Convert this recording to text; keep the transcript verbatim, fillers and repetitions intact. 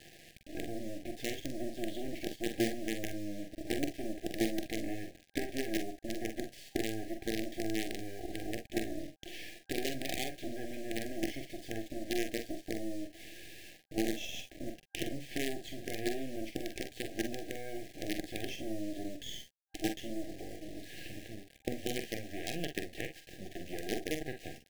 die Zeichnung unseres Sohnes, das wird dann, wenn man Röntgenprobleme kennt, Dialog, da gibt es geplante oder überhaupt gelernte Art, und wenn man eine lange Geschichte zeichnen will, das ist dann, wo ich mit Kämpfe zu verhellen, manchmal klappt es auch wunderbar, aber die Zeichnungen sind Routine geworden. Und womit fangen Sie an, mit dem Text, mit dem Dialog oder mit dem Text?